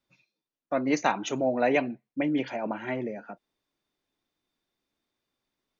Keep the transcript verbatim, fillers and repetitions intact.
ตอนนี้สามชั่วโมงแล้วยังไม่มีใครเอามาให้เลยอะครับ